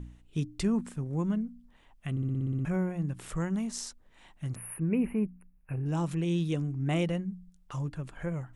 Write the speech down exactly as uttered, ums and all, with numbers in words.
He took the woman and her in the furnace, and smithed a lovely young maiden out of her.